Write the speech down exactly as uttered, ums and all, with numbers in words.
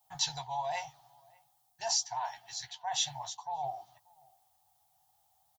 answered the boy. This time his expression was cold.